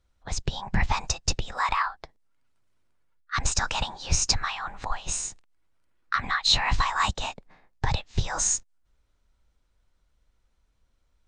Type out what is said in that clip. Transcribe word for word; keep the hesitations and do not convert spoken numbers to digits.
was being prevented to be let out. I'm still getting used to my own voice. I'm not sure if I like it, but it feels